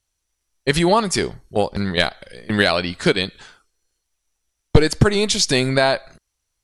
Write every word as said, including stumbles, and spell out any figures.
if you wanted to. Well, in, rea- in reality, you couldn't. But it's pretty interesting that